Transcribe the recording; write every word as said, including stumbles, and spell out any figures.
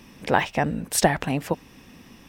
like, and start playing football.